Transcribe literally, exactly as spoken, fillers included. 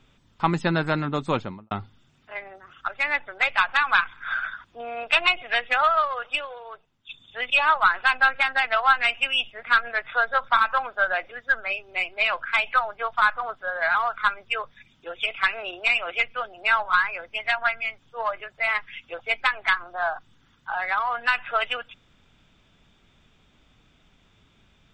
他们现在在那都做什么了？嗯，好像在准备打仗吧。嗯，刚开始的时候就十七号晚上到现在的话呢，就一直他们的车是发动着的，就是没没没有开动就发动着的，然后他们就有些躺里面，有些坐里面玩，有些在外面坐，就这样，有些站岗的，呃，然后那车就